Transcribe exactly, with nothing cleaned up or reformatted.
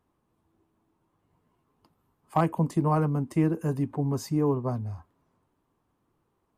Vai continuar a manter a diplomacia urbana